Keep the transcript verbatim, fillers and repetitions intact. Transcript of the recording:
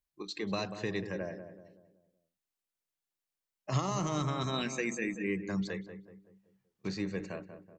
उसके बाद फिर इधर आए। हाँ हाँ हाँ हाँ, सही सही सही, एकदम सही, उसी पे था।